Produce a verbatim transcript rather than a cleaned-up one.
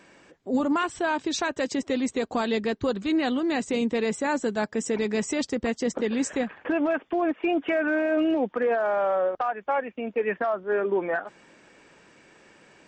Urma să afișați aceste liste cu alegători. Vine lumea, se interesează dacă se regăsește pe aceste liste? Să vă spun sincer, nu prea tare, tare se interesează lumea.